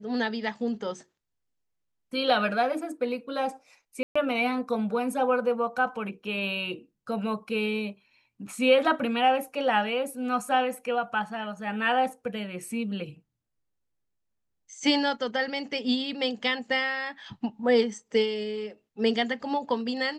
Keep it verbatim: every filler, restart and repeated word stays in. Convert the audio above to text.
una vida juntos. Sí, la verdad, esas películas siempre me dejan con buen sabor de boca porque como que si es la primera vez que la ves, no sabes qué va a pasar, o sea, nada es predecible. Sí, no, totalmente. Y me encanta, este, me encanta cómo combinan